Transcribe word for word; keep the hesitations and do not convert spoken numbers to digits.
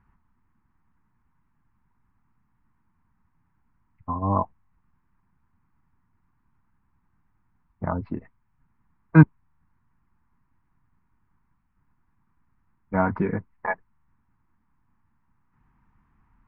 哦，了解。嗯，了解。